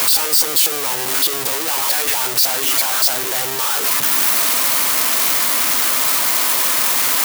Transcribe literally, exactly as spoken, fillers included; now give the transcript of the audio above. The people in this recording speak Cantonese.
雙星飛龍，見到有雞蛋仔格仔餅賣。